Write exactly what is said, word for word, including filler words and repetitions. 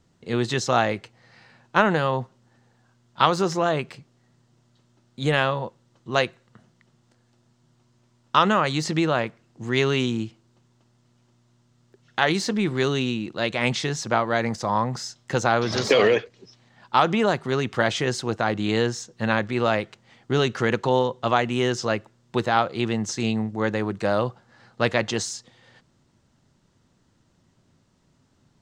It was just like, I don't know. I was just like, you know, like, I don't know. I used to be like really, I used to be really like anxious about writing songs because I was just oh, like, really? I would be like really precious with ideas, and I'd be like really critical of ideas, like without even seeing where they would go. Like I just,